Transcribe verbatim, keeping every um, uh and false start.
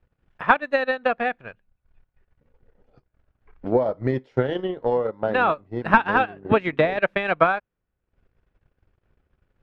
How did that end up happening? What, me training or my... No, him how, how, was your dad a fan of boxing?